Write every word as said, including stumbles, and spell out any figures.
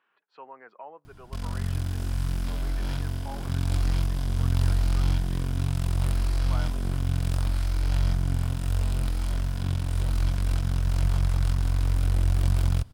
so long as all of the deliberations related against all of the